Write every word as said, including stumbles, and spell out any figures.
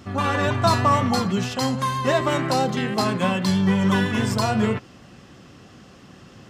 quarenta palmos do chão, levantar devagarinho, não pisar meu